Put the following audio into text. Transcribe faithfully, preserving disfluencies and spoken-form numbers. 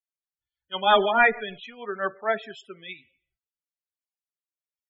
You know, my wife and children are precious to me.